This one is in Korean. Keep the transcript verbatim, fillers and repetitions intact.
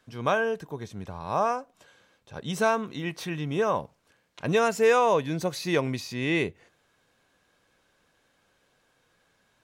주말 듣고 계십니다. 자, 이삼일칠 님이요. 안녕하세요. 윤석 씨, 영미 씨.